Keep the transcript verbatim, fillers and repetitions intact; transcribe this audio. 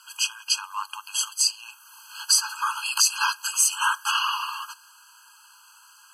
Cel ce-a luat-o de soție, sărmanul exilat, exilata.